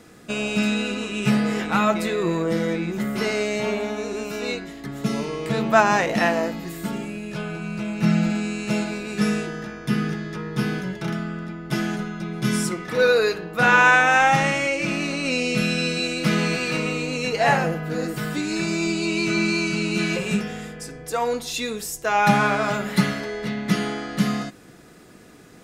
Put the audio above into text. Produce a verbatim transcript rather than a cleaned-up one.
I'll do anything. Goodbye, apathy. So goodbye, apathy. So don't you stop.